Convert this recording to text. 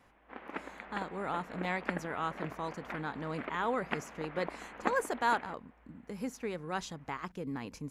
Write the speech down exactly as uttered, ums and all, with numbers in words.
Uh, we're off. Americans are often faulted for not knowing our history, but tell us about uh, the history of Russia back in nineteen